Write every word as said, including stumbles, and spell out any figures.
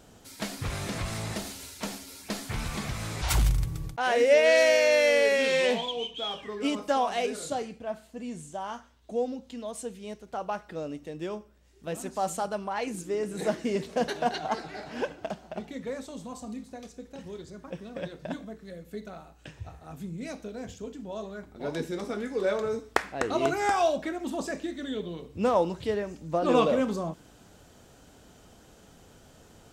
Aê! De volta, então, é isso aí, pra frisar como que nossa vinheta tá bacana, entendeu? Vai Nossa. ser passada mais vezes aí. E quem ganha são os nossos amigos telespectadores. É bacana, né? Viu como é que é feita a, a, a vinheta, né? Show de bola, né? Agradecer nosso amigo Léo, né? Aí. Alô, Léo! Queremos você aqui, querido. Não, não queremos. Valeu, não, não, Léo. queremos não.